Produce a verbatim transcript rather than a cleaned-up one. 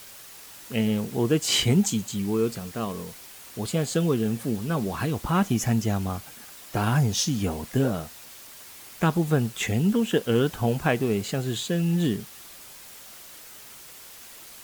诶，我的前几集我有讲到了，我现在身为人父，那我还有 party 参加吗？答案是有的，大部分全都是儿童派对，像是生日。